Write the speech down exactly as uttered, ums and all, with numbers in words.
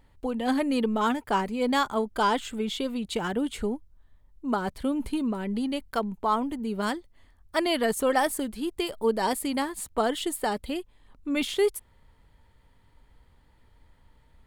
પુનઃનિર્માણ કાર્યના અવકાશ વિશે વિચારું છું, બાથરૂમથી માંડીને કમ્પાઉન્ડ દિવાલ અને રસોડા સુધી, તે ઉદાસીના સ્પર્શ સાથે મિશ્રિત.